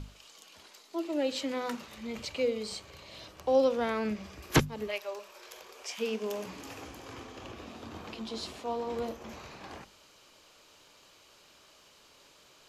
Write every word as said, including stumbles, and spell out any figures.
operational, and it goes all around a Lego table. You can just follow it.